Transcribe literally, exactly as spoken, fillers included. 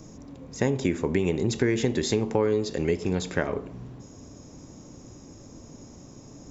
Thank you for being an inspiration to Singaporeans and making us proud.